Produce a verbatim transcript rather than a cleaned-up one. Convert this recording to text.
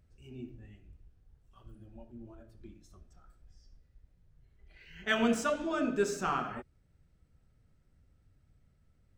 anything other than what we want it to be sometimes. And when someone decides